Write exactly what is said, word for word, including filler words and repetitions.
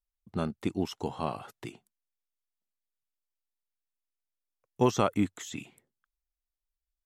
Luutnantti Usko Haahti. Osa yksi.